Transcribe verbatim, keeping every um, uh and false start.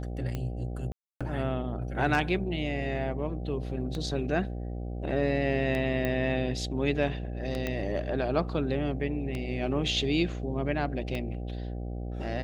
ممكن تلاقيه ممكن يكون حاجة آه انا هتعجبك. عاجبني آه، برضو في المسلسل ده آه اسمه ايه ده آه العلاقة اللي ما بين يانوش شريف وما بين عبلة كامل.